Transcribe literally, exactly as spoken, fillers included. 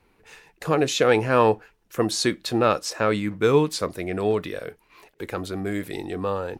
kind of showing how from soup to nuts, how you build something in audio becomes a movie in your mind.